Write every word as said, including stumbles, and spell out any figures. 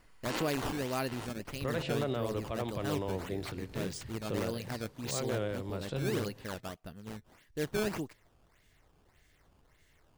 That's why you see a lot of these entertainment ப்ரொடக்ஷன்ல நான் ஒரு படம் பண்ணனும் அப்படினு சொல்லிட்டு you know they only have a few select people that really care about them. I mean they're throwing